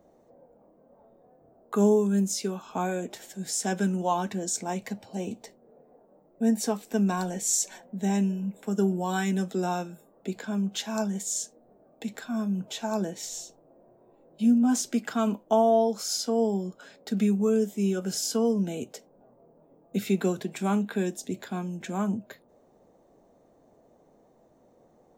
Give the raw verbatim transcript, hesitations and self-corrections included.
Go rinse your heart through seven waters like a plate. Rinse off the malice, then for the wine of love, become chalice, become chalice. You must become all soul to be worthy of a soulmate. If you go to drunkards, become drunk.